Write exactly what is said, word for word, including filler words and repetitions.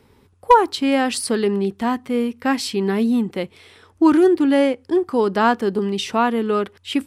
cu aceeași solemnitate ca și înainte, urându-le încă o dată domnișoarelor și